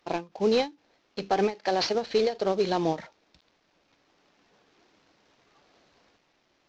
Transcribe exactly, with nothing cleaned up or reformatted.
la rancúnia i permet que la seva filla trobi l'amor.